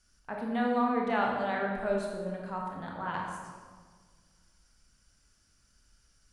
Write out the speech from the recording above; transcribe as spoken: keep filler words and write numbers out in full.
I could no longer doubt that I reposed within a coffin at last.